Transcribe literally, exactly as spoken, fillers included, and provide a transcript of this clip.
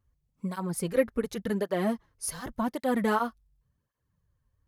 நாம சிகரெட் பிடிச்சுட்டு இருந்தத சார் பாத்துட்டாருடா.